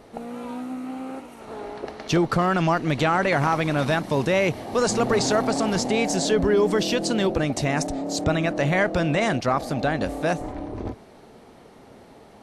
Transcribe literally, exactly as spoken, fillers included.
Joe Kern and Martin McGarty are having an eventful day. With a slippery surface on the stage, the Subaru overshoots in the opening test, spinning at the hairpin, then drops them down to fifth.